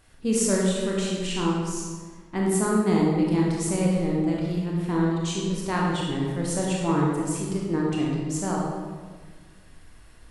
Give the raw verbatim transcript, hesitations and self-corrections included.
He searched for cheap shops, and some men began to say of him that he had found a cheap establishment for such wines as he did not drink himself.